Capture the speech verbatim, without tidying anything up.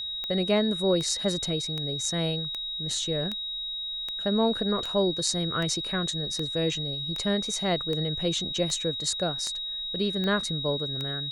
Then again the voice hesitatingly, saying, "Monsieur?" Clement could not hold the same icy countenance as Virginie. He turned his head with an impatient gesture of disgust, but even that emboldened the man.